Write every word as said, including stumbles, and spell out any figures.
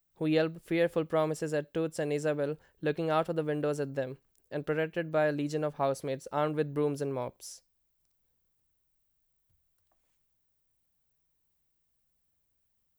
who yelled fearful promises at Toots and Isabel, looking out of the windows at them, and protected by a legion of housemaids armed with brooms and mops.